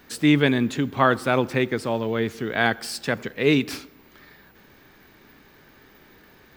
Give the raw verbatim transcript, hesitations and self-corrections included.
Stephen in two parts. That'll take us all the way through Acts chapter eight.